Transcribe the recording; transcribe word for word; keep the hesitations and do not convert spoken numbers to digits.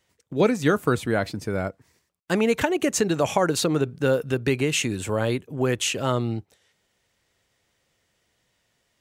What is your first reaction to that? I mean, it kind of gets into the heart of some of the the, the big issues, right? Which, um,